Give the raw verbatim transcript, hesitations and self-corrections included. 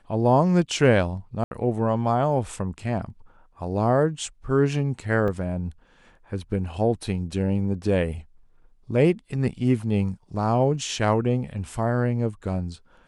Along the trail, not over a mile from camp, a large Persian caravan has been halting during the day. Late in the evening, loud shouting and firing of guns